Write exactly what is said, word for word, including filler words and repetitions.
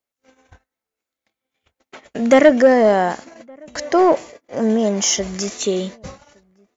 Дорогая, кто уменьшит детей?